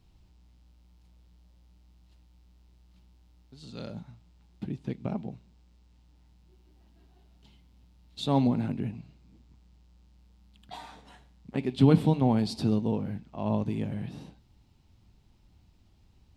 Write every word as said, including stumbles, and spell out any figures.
This is a pretty thick Bible. Psalm one hundred. Make a joyful noise to the Lord, all the earth.